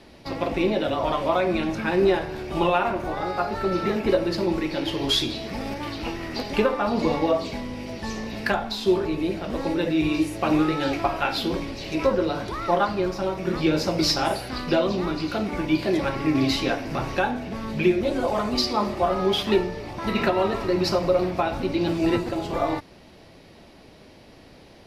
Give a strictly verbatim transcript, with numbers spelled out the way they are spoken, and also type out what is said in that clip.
Seperti ini adalah orang-orang yang hanya melarang orang, tapi kemudian tidak bisa memberikan solusi. Kita tahu bahwa Kak Sur ini, atau kemudian dipanggil dengan Pak Kasur, itu adalah orang yang sangat berjasa besar dalam memajukan pendidikan yang ada di Indonesia. Bahkan beliau ini adalah orang Islam, orang Muslim. Jadi kalau Anda tidak bisa berempati dengan mengirimkan surah